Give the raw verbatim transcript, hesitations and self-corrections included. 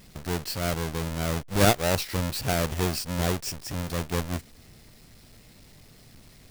Good Saturday night. Yeah, Wahlstrom's had his nights, it seems like every